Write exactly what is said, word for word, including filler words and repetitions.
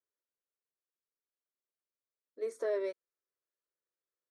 Listo, bebé.